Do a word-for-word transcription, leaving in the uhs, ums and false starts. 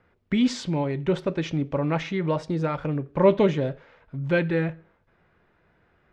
Písmo je dostatečný pro naši vlastní záchranu, protože vede